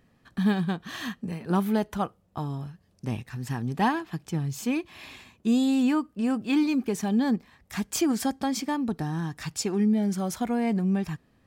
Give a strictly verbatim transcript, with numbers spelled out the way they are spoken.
네, 러브레터, 어, 네, 감사합니다. 박지원 씨. 이육육일 님께서는 같이 웃었던 시간보다 같이 울면서 서로의 눈물 닦